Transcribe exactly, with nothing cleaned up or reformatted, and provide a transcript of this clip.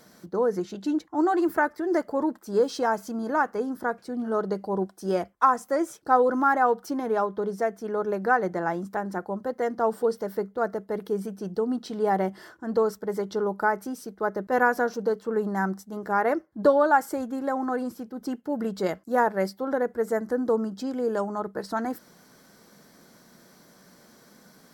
douăzeci și cinci unor infracțiuni de corupție și asimilate infracțiunilor de corupție. Astăzi, ca urmare a obținerii autorizațiilor legale de la instanța competentă, au fost efectuate percheziții domiciliare în douăsprezece locații situate pe raza județului Neamț, din care două la sediile unor instituții publice, iar restul reprezentând domiciliile unor persoane